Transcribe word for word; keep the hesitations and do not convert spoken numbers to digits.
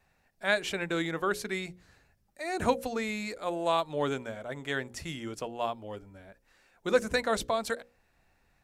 at Shenandoah University, and hopefully a lot more than that. I can guarantee you it's a lot more than that. We'd like to thank our sponsor,